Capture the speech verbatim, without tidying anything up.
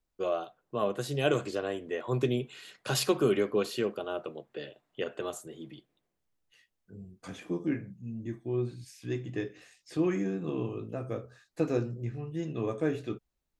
は、まあ、私にあるわけじゃないんで、本当に賢く旅行しようかなと思ってやってますね、日々。うん、賢く旅行すべきで、そういうのを、なんか、ただ日本人の若い人